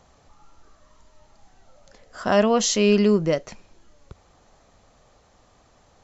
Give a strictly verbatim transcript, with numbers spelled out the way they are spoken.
хорошие любят